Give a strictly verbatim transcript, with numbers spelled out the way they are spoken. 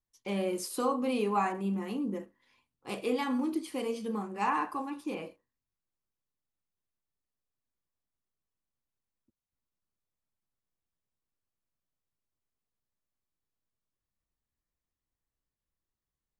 É, sobre o anime ainda, é, ele é muito diferente do mangá, como é que é?